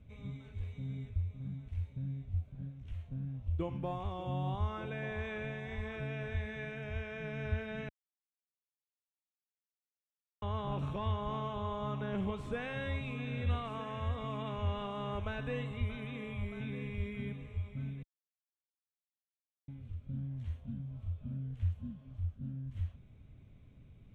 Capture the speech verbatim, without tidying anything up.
دنباله خان حسین آمده ایم